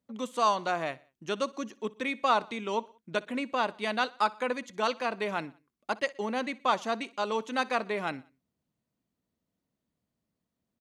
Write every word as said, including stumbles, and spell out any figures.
ਗੁੱਸਾ ਆਉਂਦਾ ਹੈ ਜਦੋਂ ਕੁਝ ਉੱਤਰੀ ਭਾਰਤੀ ਲੋਕ ਦੱਖਣੀ ਭਾਰਤੀਆਂ ਨਾਲ ਆਕੜ ਵਿੱਚ ਗੱਲ ਕਰਦੇ ਹਨ ਅਤੇ ਉਨ੍ਹਾਂ ਦੀ ਭਾਸ਼ਾ ਦੀ ਆਲੋਚਨਾ ਕਰਦੇ ਹਨ।